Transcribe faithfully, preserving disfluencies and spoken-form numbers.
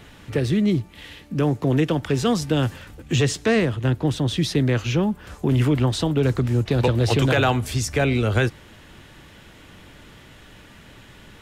États-Unis. Donc on est en présence d'un, j'espère, d'un consensus émergent au niveau de l'ensemble de la communauté internationale. Bon, en tout cas, l'arme fiscale reste